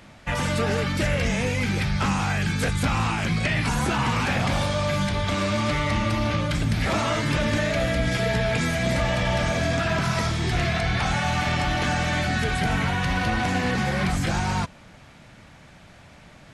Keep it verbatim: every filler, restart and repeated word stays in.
Yesterday, I'm the time inside. Combination, I'm the time inside.